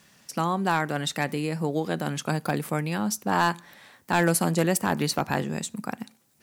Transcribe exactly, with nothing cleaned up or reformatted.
اسلام در دانشکده حقوق دانشگاه کالیفرنیا است و در لس آنجلس تدریس و پژوهش میکنه.